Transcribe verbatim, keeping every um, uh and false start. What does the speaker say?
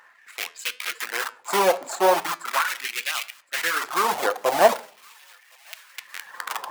force that takes the slow beats widely without, and there is room here for many.